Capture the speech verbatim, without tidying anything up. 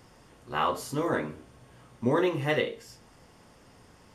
loud snoring, morning headaches.